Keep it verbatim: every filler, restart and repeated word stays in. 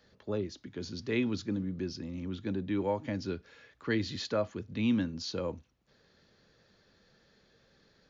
place because his day was going to be busy and he was going to do all kinds of crazy stuff with demons. So